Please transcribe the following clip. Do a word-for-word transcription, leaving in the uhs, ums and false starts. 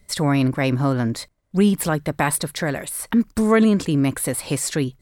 historian Graham Holland, reads like the best of thrillers and brilliantly mixes history,